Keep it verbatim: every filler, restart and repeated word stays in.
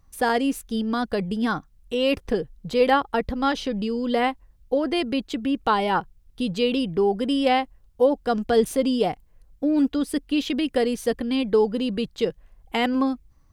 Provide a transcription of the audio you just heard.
सारी स्कीमां कड्ढियां एडथ जेह्ड़ा अठमां शडूयल ऐ ओह्दे बिच्च बी पाया कि जेह्ड़ी डोगरी ऐ ओह् कंपलसरी ऐ हून तुस किश बी करी सकने डोगरी बिच्च ऐम्म.